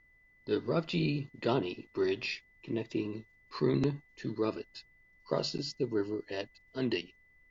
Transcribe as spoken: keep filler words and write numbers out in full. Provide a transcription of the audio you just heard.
The Ravji Ghani Bridge, connecting Prun to Ravit, crosses the river at Undi.